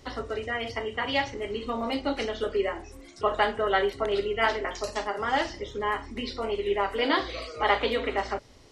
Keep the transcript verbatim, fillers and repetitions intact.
las autoridades sanitarias en el mismo momento que nos lo pidan. Por tanto, la disponibilidad de las Fuerzas Armadas es una disponibilidad plena para aquello que las